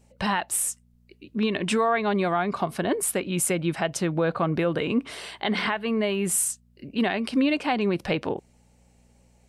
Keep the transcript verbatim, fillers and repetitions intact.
perhaps, you know, drawing on your own confidence that you said you've had to work on building and having these, you know, and communicating with people.